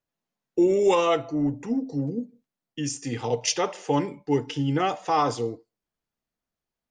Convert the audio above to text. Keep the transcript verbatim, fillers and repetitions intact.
Ouagadougou ist die Hauptstadt von Burkina Faso.